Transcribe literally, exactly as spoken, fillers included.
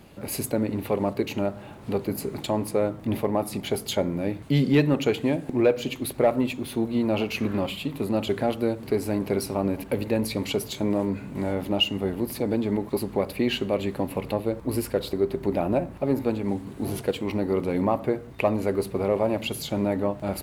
systemy informatyczne dotyczące informacji przestrzennej i jednocześnie ulepszyć, usprawnić usługi na rzecz ludności, to znaczy każdy, kto jest zainteresowany ewidencją przestrzenną w naszym województwie, będzie mógł w sposób łatwiejszy, bardziej komfortowy uzyskać tego typu dane, a więc będzie mógł uzyskać różnego rodzaju mapy, plany zagospodarowania przestrzennego,